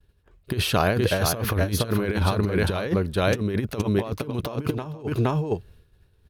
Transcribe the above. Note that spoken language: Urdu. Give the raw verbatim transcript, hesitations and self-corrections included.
کہ شاید ایسا فرنیچر میرے ہاتھ میں لگ جائے جو میری توقعات کے مطابق نہ ہو